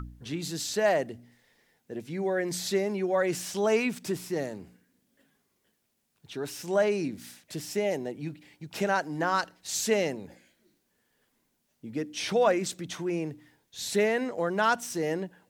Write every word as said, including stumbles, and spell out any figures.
Jesus said that if you are in sin, you are a slave to sin. That you're a slave to sin, that you, you cannot not sin. You get choice between sin or not sin